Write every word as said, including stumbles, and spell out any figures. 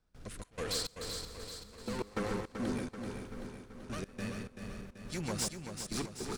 Of course. You must, you must, you must.